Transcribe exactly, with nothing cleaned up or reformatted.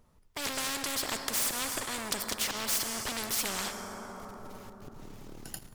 They landed at the south end of the Charleston Peninsula.